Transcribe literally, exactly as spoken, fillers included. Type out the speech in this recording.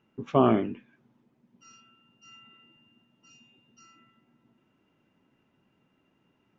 Refined.